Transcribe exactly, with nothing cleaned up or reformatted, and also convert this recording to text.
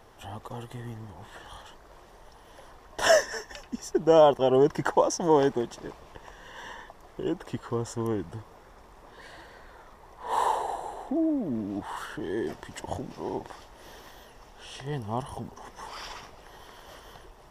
რა კარგი ვინ მოვიღარ. ისე დაარტყა რომ მეთქი ქვას მოედო ჭი. მეთქი ქვას მოედო. ჰუ, შე ფიჭო ხუმრობ. შენ არ ხუმრობ.